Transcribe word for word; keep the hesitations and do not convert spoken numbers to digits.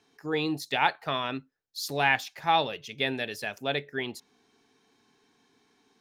greens.com slash college. Again, that is athletic greens.